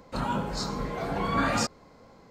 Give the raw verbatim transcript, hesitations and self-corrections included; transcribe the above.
Nice.